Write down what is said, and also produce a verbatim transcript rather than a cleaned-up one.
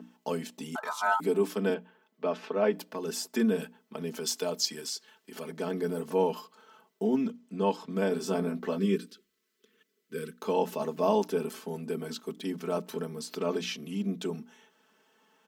AfD gerufene Befreit Palästina-Manifestaties die vergangene Woche und noch mehr seien planiert. Der Co-Verwalter von dem Exekutivrat für dem australischen Judentum,